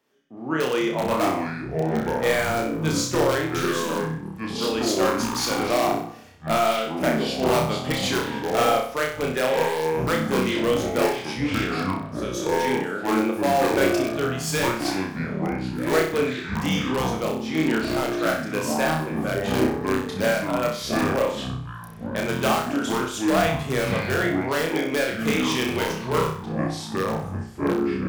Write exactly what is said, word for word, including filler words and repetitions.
really all about. Really all about. And this story, true story, really starts to set it off. Uh, in fact, we'll pull up a picture. Uh, Franklin, Del- Franklin D. Roosevelt Junior, so, so Junior, in the fall of nineteen thirty-six, Franklin D. Roosevelt Junior contracted a staph infection that uh, throat. And the doctors prescribed him a very brand new medication which worked.